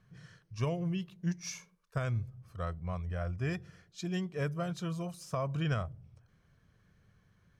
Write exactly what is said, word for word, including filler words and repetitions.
John Wick üçten fragman geldi. Chilling Adventures of Sabrina.